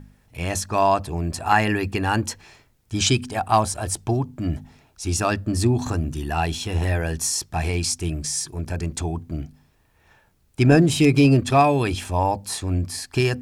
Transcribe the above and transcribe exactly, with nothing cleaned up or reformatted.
Esgord und Aelric genannt, die schickt er aus als Boten. Sie sollten suchen, die Leiche Haralds bei Hastings unter den Toten. Die Mönche gingen traurig fort und kehrten